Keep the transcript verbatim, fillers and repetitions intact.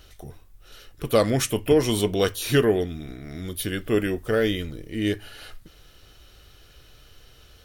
потому что тоже заблокирован на территории Украины. И